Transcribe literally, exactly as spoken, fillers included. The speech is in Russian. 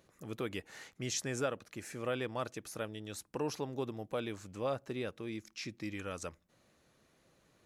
В итоге месячные заработки в феврале-марте по сравнению с прошлым годом упали в два, три, а то и в четыре раза.